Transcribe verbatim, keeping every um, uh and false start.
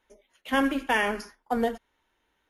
can be found on the